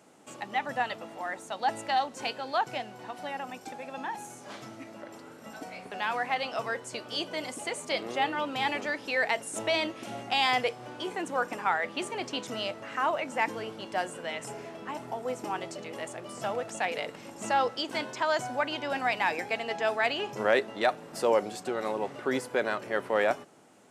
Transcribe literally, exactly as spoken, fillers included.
I've never done it before, so let's go take a look and hopefully I don't make too big of a mess. Okay, so now we're heading over to Ethan, Assistant General Manager here at Spin, and Ethan's working hard. He's gonna teach me how exactly he does this. I've always wanted to do this. I'm so excited. So Ethan, tell us, what are you doing right now? You're getting the dough ready? Right, yep. So I'm just doing a little pre-spin out here for you.